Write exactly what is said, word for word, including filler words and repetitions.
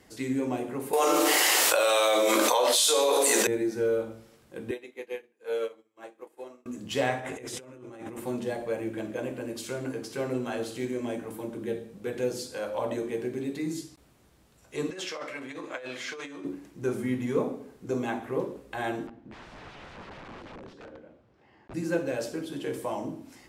stereo microphone. Um, also, there is a, a dedicated uh, microphone jack, external microphone jack, where you can connect an external external stereo microphone to get better uh, audio capabilities. In this short review, I'll show you the video, the macro, and these are the aspects which I found